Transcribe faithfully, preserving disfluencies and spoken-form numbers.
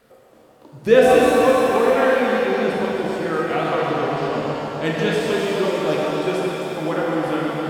This is what we're going to do, is put this here as our devotional. And just so you know, like, just for whatever reason,